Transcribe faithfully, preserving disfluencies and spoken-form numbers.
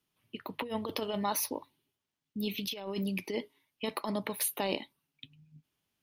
i kupują gotowe masło. Nie widziały nigdy, jak ono powstaje.